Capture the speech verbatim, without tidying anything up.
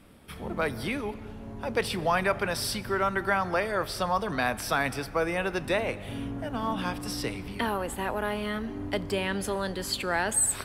What about you? I bet you wind up in a secret underground lair of some other mad scientist by the end of the day, and I'll have to save you. Oh, is that what I am? A damsel in distress?